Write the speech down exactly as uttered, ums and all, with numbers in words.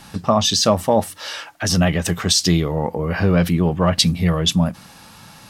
pass yourself off as an Agatha Christie or, or whoever your writing heroes might be.